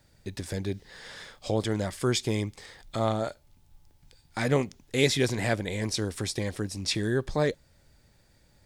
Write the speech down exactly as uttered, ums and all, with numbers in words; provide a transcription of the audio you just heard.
it defended Halter in that first game. Uh, I don't. A S U doesn't have an answer for Stanford's interior play.